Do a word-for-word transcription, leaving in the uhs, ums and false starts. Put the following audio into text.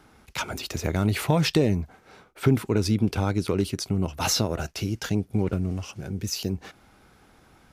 kann man sich das ja gar nicht vorstellen. Fünf oder sieben Tage soll ich jetzt nur noch Wasser oder Tee trinken oder nur noch ein bisschen